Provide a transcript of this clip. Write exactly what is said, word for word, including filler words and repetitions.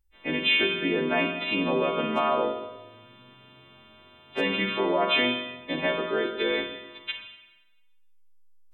and it should be a nineteen eleven model. Thank you for watching, and have a great day.